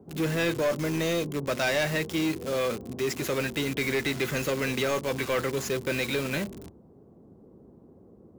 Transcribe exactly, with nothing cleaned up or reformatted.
जो है गवर्नमेंट ने जो बताया है कि देश की sovereignty, integrity, defence of India और पब्लिक ऑर्डर को सेव करने के लिए उन्हें